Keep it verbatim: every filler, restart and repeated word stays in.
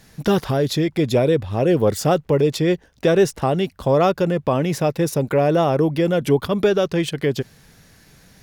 ચિંતા થાય છે કે જ્યારે ભારે વરસાદ પડે છે ત્યારે સ્થાનિક ખોરાક અને પાણી સાથે સંકળાયેલા આરોગ્યના જોખમ પેદા થઈ શકે છે.